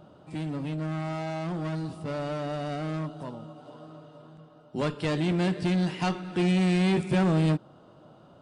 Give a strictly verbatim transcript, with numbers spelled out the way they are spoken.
في الغنى والفقر وكلمة الحق في الرضا